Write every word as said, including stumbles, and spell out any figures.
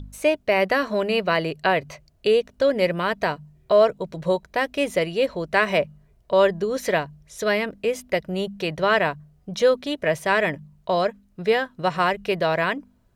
से पैदा होने वाले अर्थ, एक तो निर्माता, और उपभोक्ता के ज़रिए होता है, और दूसरा, स्वयं इस तकनीक के द्वारा, जो कि प्रसारण, और व्य वहार के दौरान